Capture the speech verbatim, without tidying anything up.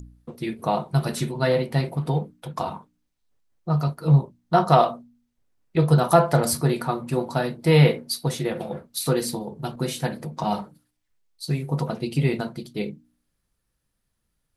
っていうか、なんか自分がやりたいこととか、なんか、うん、なんか良くなかったらすぐに環境を変えて、少しでもストレスをなくしたりとか、そういうことができるようになってきて、